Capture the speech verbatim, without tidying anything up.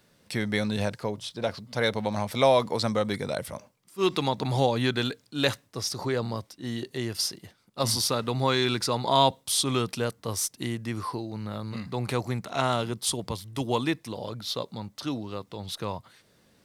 Q B och ny headcoach. Det är dags att ta reda på vad man har för lag och sen börja bygga därifrån. Förutom att de har ju det lättaste schemat i A F C. Alltså mm. så här, de har ju liksom absolut lättast i divisionen. Mm. De kanske inte är ett så pass dåligt lag så att man tror att de ska